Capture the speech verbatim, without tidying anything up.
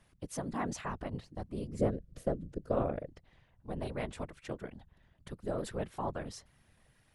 It sometimes happened that the exempts of the guard, when they ran short of children, took those who had fathers.